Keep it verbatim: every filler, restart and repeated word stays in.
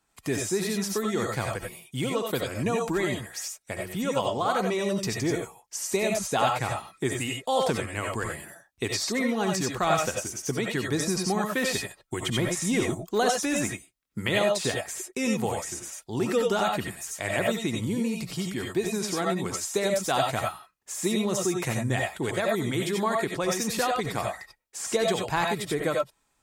Decisions for your company. You look for the no-brainers. And if you have a lot of mailing to do, Stamps dot com is the ultimate no-brainer. It streamlines your processes to make your business more efficient, which makes you less busy. Mail checks, invoices, legal documents, and everything you need to keep your business running with Stamps dot com. Seamlessly connect with every major marketplace and shopping cart. Schedule package pickup